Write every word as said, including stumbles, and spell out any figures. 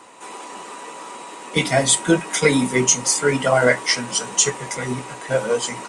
It has good cleavage in three directions and typically occurs in